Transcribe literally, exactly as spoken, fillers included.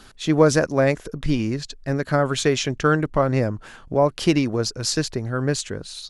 She was at length appeased, and the conversation turned upon him while Kitty was assisting her mistress.